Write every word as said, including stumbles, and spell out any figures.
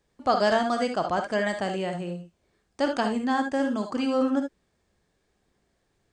पगारामध्ये कपात करण्यात आली आहे, तर काहींना तर नोकरीवरूनच